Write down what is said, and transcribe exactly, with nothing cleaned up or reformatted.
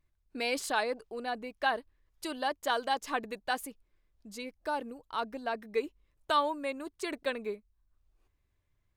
ਮੈਂ ਸ਼ਾਇਦ ਉਨ੍ਹਾਂ ਦੇ ਘਰ ਚੁੱਲ੍ਹਾ ਚੱਲਦਾ ਛੱਡ ਦਿੱਤਾ ਸੀ। ਜੇ ਘਰ ਨੂੰ ਅੱਗ ਲੱਗ ਗਈ ਤਾਂ ਉਹ ਮੈਨੂੰ ਝਿੜਕਣਗੇ।